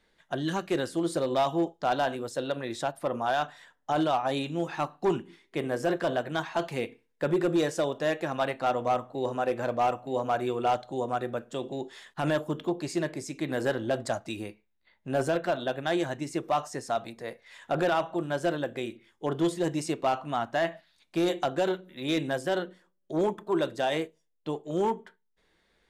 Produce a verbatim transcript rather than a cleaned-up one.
अल्लाह के रसूल सल्लल्लाहु ताला अलैहि वसल्लम ने इरशाद फरमाया, अल आइनु हक़्क़ुन, के नज़र का लगना हक है। कभी कभी ऐसा होता है कि हमारे कारोबार को, हमारे घर बार को, हमारी औलाद को, हमारे बच्चों को, हमें खुद को किसी न किसी की नज़र लग जाती है। नज़र का लगना यह हदीस पाक से साबित है। अगर आपको नज़र लग गई, और दूसरी हदीस पाक में आता है कि अगर ये नज़र ऊंट को लग जाए तो ऊंट